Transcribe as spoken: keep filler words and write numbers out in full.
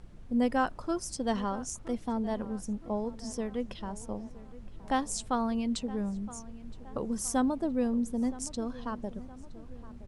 When they got close to the house, they found that it was an old deserted castle, fast falling into ruins, but with some of the rooms in it still habitable.